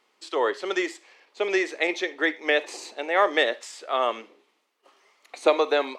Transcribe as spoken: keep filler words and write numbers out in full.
story. Some of these, some of these ancient Greek myths, and they are myths. Um, some of them